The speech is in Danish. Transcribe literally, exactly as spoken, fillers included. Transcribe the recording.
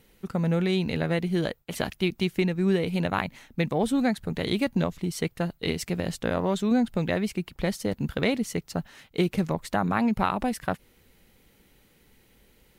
nul komma nul en, eller hvad det hedder. Altså, det, det finder vi ud af hen ad vejen. Men vores udgangspunkt er ikke, at den offentlige sektor øh, skal være større. Vores udgangspunkt er, at vi skal give plads til, at den private sektor øh, kan vokse. Der er mangel på arbejdskraft.